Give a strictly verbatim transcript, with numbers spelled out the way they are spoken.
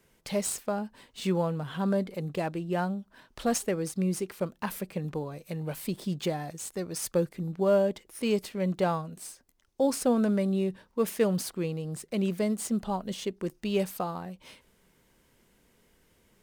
Tesfa, Juwan Muhammad, and Gabby Young. Plus there was music from African Boy and Rafiki Jazz. There was spoken word, theatre and dance. Also on the menu were film screenings and events in partnership with B F I.